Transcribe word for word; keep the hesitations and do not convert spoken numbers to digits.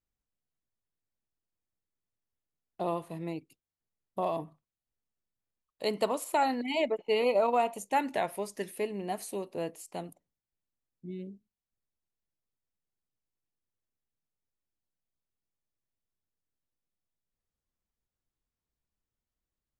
اه فهماك. اه اه. انت بص على النهاية بس، ايه هو هتستمتع في وسط الفيلم نفسه، هتستمتع. مم.